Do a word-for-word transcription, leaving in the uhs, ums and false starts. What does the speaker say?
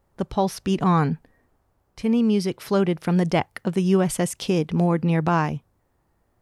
The pulse beat on. Tinny music floated from the deck of the U S S Kidd moored nearby.